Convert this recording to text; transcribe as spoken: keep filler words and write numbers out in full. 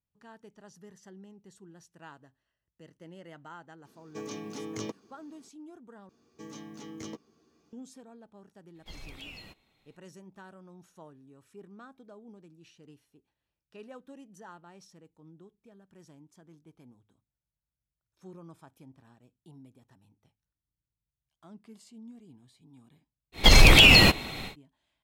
bloccate trasversalmente sulla strada per tenere a bada la folla prevista, quando il signor Brown giunsero alla porta della prigione e presentarono un foglio firmato da uno degli sceriffi che li autorizzava a essere condotti alla presenza del detenuto. Furono fatti entrare immediatamente. Anche il signorino, signore.